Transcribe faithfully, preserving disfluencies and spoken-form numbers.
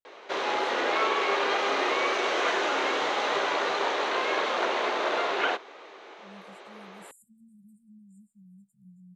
Ja, verstehe. Das